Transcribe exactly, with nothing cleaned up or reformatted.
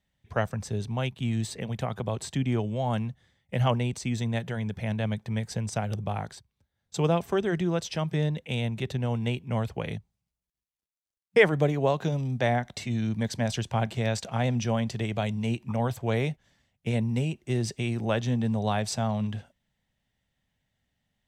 preferences, mic use, and we talk about Studio One and how Nate's using that during the pandemic to mix inside of the box. So without further ado, let's jump in and get to know Nate Northway. Hey everybody, welcome back to Mixmasters Podcast. I am joined today by Nate Northway, and Nate is a legend in the live sound